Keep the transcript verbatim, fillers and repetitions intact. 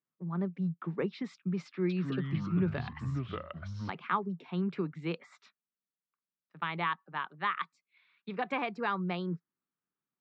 one of the greatest mysteries of the universe. universe. Like how we came to exist. To find out about that, you've got to head to our main